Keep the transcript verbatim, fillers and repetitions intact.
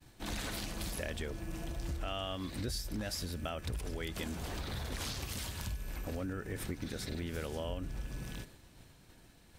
Dad joke. Um, this nest is about to awaken. I wonder if we can just leave it alone.